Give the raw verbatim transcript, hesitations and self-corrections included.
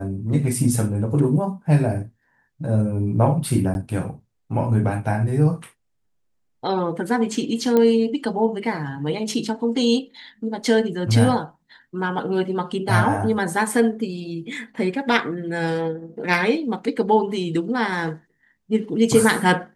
những cái xì xầm đấy nó có đúng không, hay là ờ, nó cũng chỉ là kiểu mọi người bàn tán đấy thôi. Ờ, thật ra thì chị đi chơi pickleball với cả mấy anh chị trong công ty ý. Nhưng mà chơi thì giờ Dạ. trưa mà mọi người thì mặc kín À đáo, nhưng à. mà ra sân thì thấy các bạn ờ, gái mặc pickleball thì đúng là như cũng như trên mạng thật.